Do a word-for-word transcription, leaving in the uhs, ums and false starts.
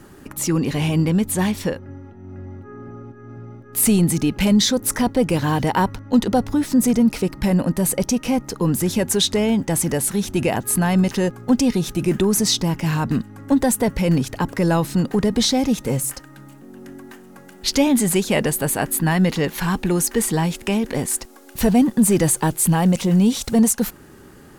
Ihre Hände mit Seife. Ziehen Sie die Pen-Schutzkappe gerade ab und überprüfen Sie den QuickPen und das Etikett, um sicherzustellen, dass Sie das richtige Arzneimittel und die richtige Dosisstärke haben und dass der Pen nicht abgelaufen oder beschädigt ist. Stellen Sie sicher, dass das Arzneimittel farblos bis leicht gelb ist. Verwenden Sie das Arzneimittel nicht, wenn es